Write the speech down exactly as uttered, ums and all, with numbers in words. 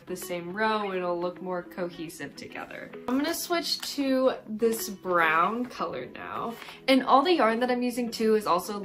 the same row, it'll look more cohesive together. I'm gonna switch to this brown color now, and all the yarn that I'm using too is also